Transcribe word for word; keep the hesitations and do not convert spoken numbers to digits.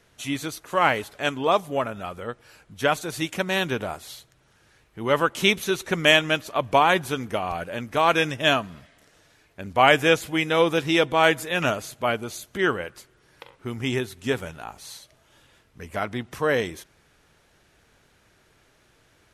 Jesus Christ, and love one another just as he commanded us. Whoever keeps his commandments abides in God, and God in him. And by this we know that he abides in us, by the Spirit whom he has given us. May God be praised.